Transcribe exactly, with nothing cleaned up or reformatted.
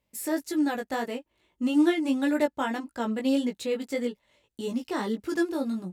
റിസർച്ചും നടത്താതെ നിങ്ങൾ നിങ്ങളുടെ പണം കമ്പനിയിൽ നിക്ഷേപിച്ചതിൽ എനിക്ക് അത്ഭുതം തോന്നുന്നു.